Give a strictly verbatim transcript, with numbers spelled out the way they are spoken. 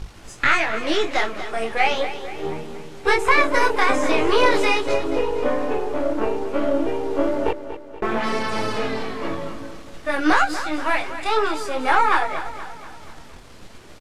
I don't need them to play great. Let's have the best in music. The most important thing is to know how to